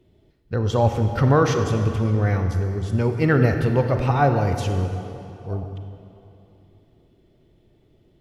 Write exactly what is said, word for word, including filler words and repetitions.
There was often commercials in between rounds. There was no internet to look up highlights or, or